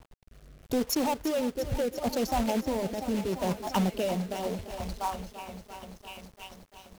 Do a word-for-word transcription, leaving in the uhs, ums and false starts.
Dwyt ti heb dweud y pryd os oes angen dod ac unrhyw beth am y gêm fel.